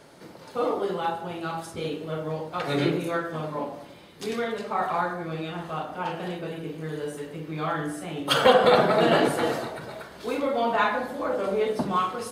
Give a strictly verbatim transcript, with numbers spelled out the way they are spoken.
totally left-wing, upstate liberal, upstate mm-hmm. New York liberal. We were in the car arguing, and I thought, God, if anybody could hear this, I think we are insane. But I said, we were going back and forth, are we a democracy?